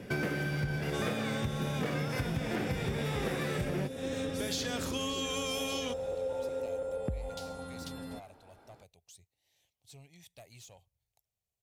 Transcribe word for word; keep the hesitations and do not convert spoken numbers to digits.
بشه خوب. Sitä, että okei, okei, se on vaara tulla tapetuksi, mutta se on yhtä iso